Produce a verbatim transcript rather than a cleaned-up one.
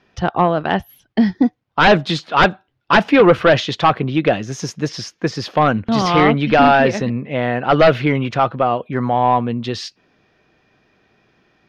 to all of us. I've just, I've, I feel refreshed just talking to you guys. This is, this is, this is fun. Aww, just hearing you guys. And, and I love hearing you talk about your mom and just,